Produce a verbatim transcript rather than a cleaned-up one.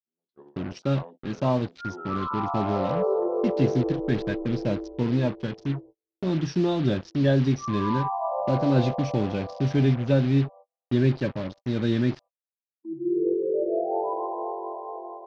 Sonuçta, eee, sağlıklı spor yapıyoruz tabii o an. Gideceksin kırk beş dakika, bir saat sporunu yapacaksın. Sonra duşunu alacaksın, geleceksin evine. Zaten acıkmış olacaksın. Şöyle güzel bir yemek yaparsın ya da yemek